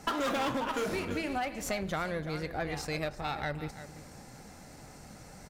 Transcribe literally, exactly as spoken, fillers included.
we, we like the same genre of music, obviously, hip-hop, R and B.